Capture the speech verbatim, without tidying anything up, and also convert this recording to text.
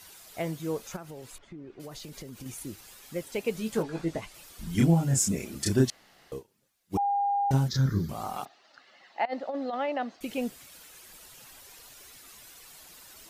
and your travels to Washington, D C. Let's take a detour. We'll be back. You are listening to the show with Jaruma. And online, I'm speaking